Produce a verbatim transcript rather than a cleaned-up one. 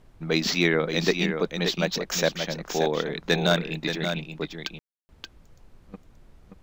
by zero by and the zero input and mismatch the input exception mismatch for exception the non-integer input.